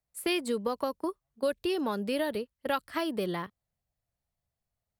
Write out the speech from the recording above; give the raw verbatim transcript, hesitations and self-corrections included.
ସେ ଯୁବକକୁ ଗୋଟିଏ ମନ୍ଦିରରେ ରଖାଇଦେଲା ।